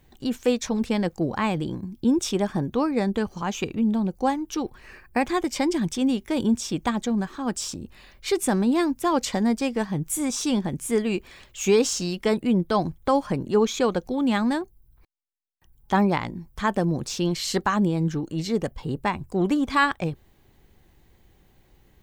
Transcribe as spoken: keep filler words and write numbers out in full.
一飞冲天的谷爱凌引起了很多人对滑雪运动的关注，而她的成长经历更引起大众的好奇，是怎么样造成了这个很自信、很自律、学习跟运动都很优秀的姑娘呢？当然，她的母亲十八年如一日的陪伴，鼓励她，哎，